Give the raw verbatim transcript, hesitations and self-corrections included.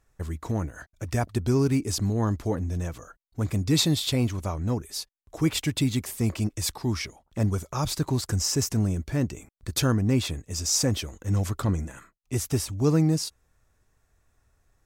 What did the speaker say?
every corner, adaptability is more important than ever. When conditions change without notice, quick strategic thinking is crucial. And with obstacles consistently impending, determination is essential in overcoming them. It's this willingness